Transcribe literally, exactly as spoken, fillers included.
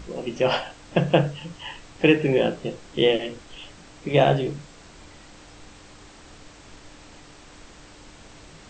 말이죠. 그랬던 것 같아요. 예. 그게 아주